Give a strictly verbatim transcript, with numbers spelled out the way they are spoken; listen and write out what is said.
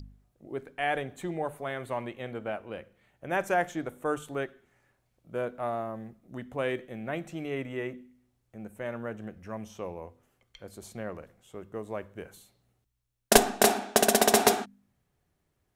with adding two more flams on the end of that lick. And that's actually the first lick that um, we played in nineteen eighty-eight in the Phantom Regiment drum solo. That's a snare lick. So it goes like this.